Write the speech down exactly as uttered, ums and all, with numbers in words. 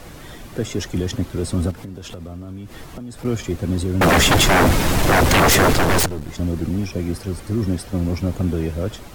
Te ścieżki leśne, które są zamknięte szlabanami, tam jest prościej, tam jest jeden musicie, musiał to zrobić na Modrymierzu, jak jest z różnych stron można tam dojechać.